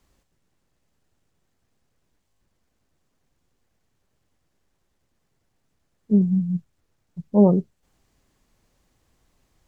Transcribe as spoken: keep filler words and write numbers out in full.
うん。そうなんです。